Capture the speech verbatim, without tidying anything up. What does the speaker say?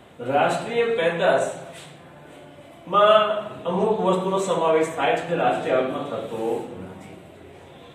રાષ્ટ્રીય પેદાશ માં અમુક વસ્તુનો સમાવેશ થાય છે, રાષ્ટ્રીય આવકમાં થતો